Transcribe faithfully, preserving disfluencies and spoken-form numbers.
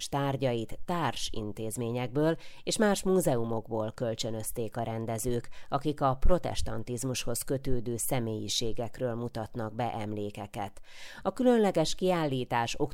s tárgyait társintézményekből és más múzeumokból kölcsönözték a rendezők, akik a protestantizmushoz kötődő személyiségekről mutatnak be emlékeket. A különleges kiállítás